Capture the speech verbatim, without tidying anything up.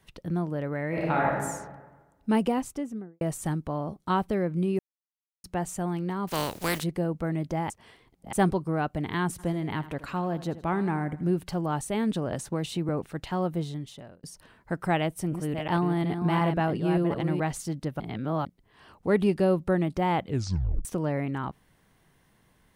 in the literary arts. My guest is Maria Semple, author of New York's best-selling novel, Where'd You Go, Bernadette? Semple grew up in Aspen and after college at Barnard moved to Los Angeles, where she wrote for television shows. Her credits include Ellen, Mad About You, and Arrested Development. Where'd You Go, Bernadette is a literary novel.